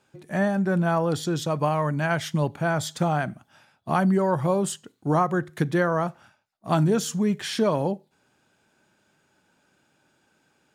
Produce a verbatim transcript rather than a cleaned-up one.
and analysis of our national pastime. I'm your host, Robert Cadera. On this week's show,